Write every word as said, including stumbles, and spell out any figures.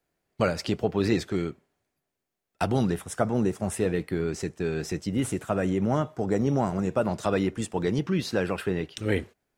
Voilà, ce qui est proposé, ce que abondent les, ce qu'abondent les Français avec euh, cette, euh, cette idée, c'est travailler moins pour gagner moins. On n'est pas dans travailler plus pour gagner plus, là, Georges Fenech. Oui.